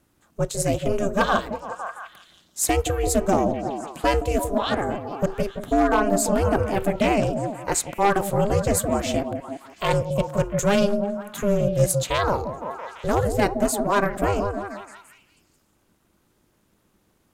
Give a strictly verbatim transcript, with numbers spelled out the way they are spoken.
which is a Hindu god. Centuries ago, plenty of water would be poured on this lingam every day as part of religious worship, and it would drain through this channel. Notice that this water drain